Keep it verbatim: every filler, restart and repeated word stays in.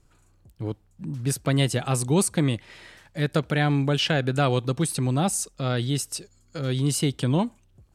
Вот без понятия. А с госками это прям большая беда. Вот, допустим, у нас э, есть э, Енисей кино,